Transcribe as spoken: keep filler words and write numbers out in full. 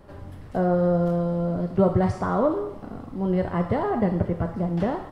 dua belas tahun Munir ada dan berlipat ganda.